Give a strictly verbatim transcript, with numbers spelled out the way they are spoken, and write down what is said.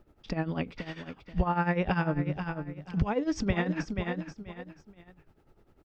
understand like why um, um why this man this man this man this man